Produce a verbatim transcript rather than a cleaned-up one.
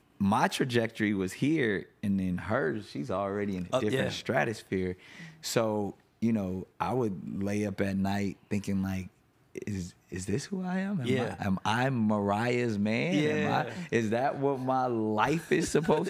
my trajectory was here, and then hers, she's already in a different uh, yeah. stratosphere. So, you know, I would lay up at night thinking like, is is this who I am? Am, yeah. I, am I Mariah's man? Yeah. Am I, is that what my life is supposed